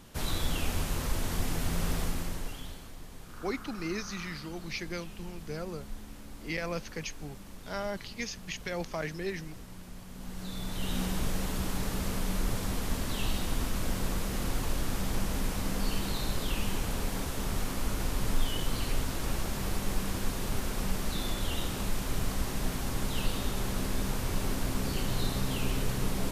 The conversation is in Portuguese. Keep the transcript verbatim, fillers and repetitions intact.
Oito meses de jogo, chega no turno dela e ela fica tipo, ah, o que, que esse spell faz mesmo?